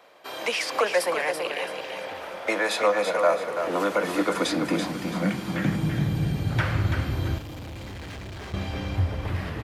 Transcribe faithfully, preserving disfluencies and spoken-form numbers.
Disculpe, señora. Pídeselo de verdad. No me pareció que fuese necesario.